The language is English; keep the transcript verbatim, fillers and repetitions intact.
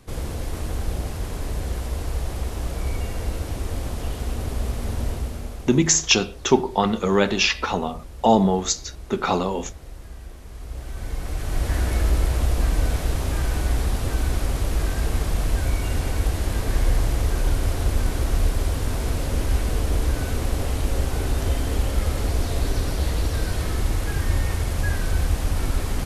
The mixture took on a reddish color, almost the color of